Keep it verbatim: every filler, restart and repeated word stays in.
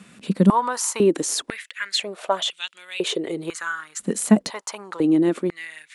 She could almost see the swift answering flash of admiration in his eyes that set her tingling in every nerve.